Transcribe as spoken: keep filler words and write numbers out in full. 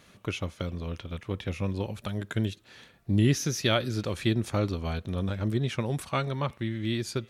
geschafft werden sollte. Das wurde ja schon so oft angekündigt. Nächstes Jahr ist es auf jeden Fall soweit. Und dann haben wir nicht schon Umfragen gemacht. Wie, wie ist es